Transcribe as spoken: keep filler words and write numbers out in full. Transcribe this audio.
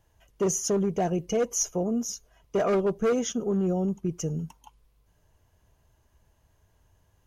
des Solidaritätsfonds der Europäischen Union bitten.